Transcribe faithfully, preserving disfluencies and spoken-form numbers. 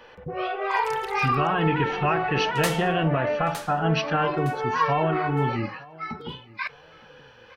Sie war eine gefragte Sprecherin bei Fachveranstaltungen zu Frauen und Musik.